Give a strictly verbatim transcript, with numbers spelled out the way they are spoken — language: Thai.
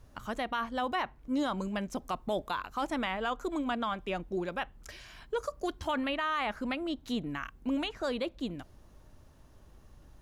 เข้าใจปะแล้วแบบเหงื่อมึงมันสกปรกอ่ะเข้าใจไหมแล้วคือมึงมานอนเตียงกูแล้วแบบแล้วก็กูทนไม่ได้อ่ะคือแม่งมีกลิ่นอ่ะมึงไม่เคยได้กลิ่น